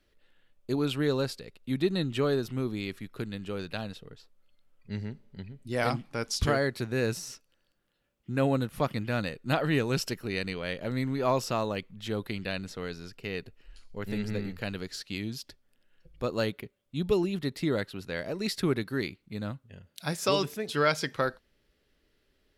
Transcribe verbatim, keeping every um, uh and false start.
It was realistic. You didn't enjoy this movie if you couldn't enjoy the dinosaurs. Mm-hmm, mm-hmm. Yeah, and that's true. Prior to this, no one had fucking done it. Not realistically, anyway. I mean, we all saw, like, joking dinosaurs as a kid or things mm-hmm. that you kind of excused. But, like, you believed a T-Rex was there, at least to a degree, you know? Yeah. I saw well, thing- Jurassic Park